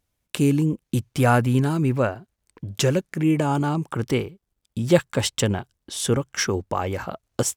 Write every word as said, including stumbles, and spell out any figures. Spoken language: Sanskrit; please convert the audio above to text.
केलिङ्ग् इत्यादीनामिव जलक्रीडानां कृते यः कश्चन सुरक्षोपायः अस्ति।